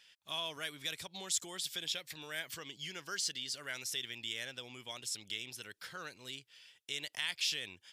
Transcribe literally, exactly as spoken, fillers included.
All right, we've got a couple more scores to finish up from around, from universities around the state of Indiana. Then we'll move on to some games that are currently in action.